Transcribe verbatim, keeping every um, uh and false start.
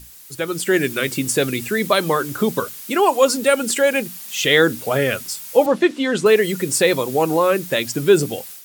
It was demonstrated in nineteen seventy-three by Martin Cooper. You know what wasn't demonstrated? Shared plans. Over fifty years later, you can save on one line thanks to Visible.